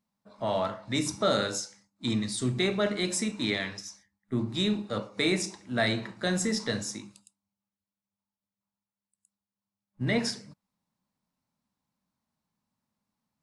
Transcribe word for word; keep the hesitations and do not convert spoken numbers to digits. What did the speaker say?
or disperse in suitable excipients to give a paste-like consistency. Next,